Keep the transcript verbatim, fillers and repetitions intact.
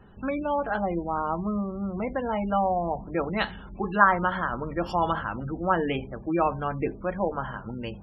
ไม่โลดอะไรวะมึงไม่เป็นไรหรอกเดี๋ยวเนี่ยกูไลน์มาหามึงจะคอลมาหามึงทุกวันเลยแต่กูยอมนอนดึกเพื่อโทรมาหามึงเลย